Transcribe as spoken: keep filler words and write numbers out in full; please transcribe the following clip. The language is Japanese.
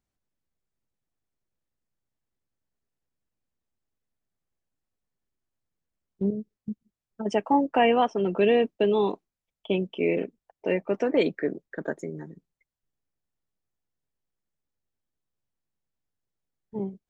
うん。あ、じゃあ今回はそのグループの研究ということで行く形になる。はい。